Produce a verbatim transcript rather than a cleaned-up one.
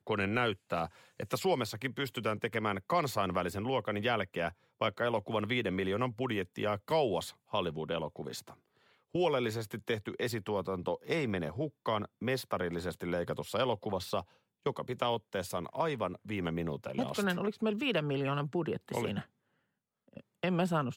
kone näyttää, että Suomessakin pystytään tekemään kansainvälisen luokan jälkeä, vaikka elokuvan viiden miljoonan budjetti jää kauas Hollywood-elokuvista. Huolellisesti tehty esituotanto ei mene hukkaan mestarillisesti leikatussa elokuvassa, joka pitää otteessaan aivan viime minuuteille asti. Hetkonen, oliko meillä viiden miljoonan budjetti Oli. siinä? En mä saanut